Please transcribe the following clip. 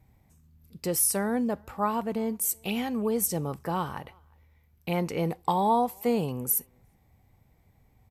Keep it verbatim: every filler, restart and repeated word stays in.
Discern the providence and wisdom of God, and in all things